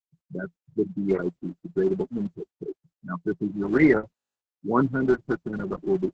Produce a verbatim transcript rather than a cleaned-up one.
That's the D I P, degradable input protein. Now, if this is urea, one hundred percent of it will be